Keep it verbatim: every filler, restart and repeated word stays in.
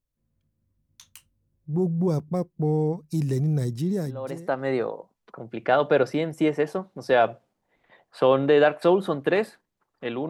Gbogbo àpapọ̀ ilẹ̀ ní Nàìjíríà El lore jẹ́ está medio complicado, pero sí en sí es eso. O sea, son de Dark Souls, son tres. El uno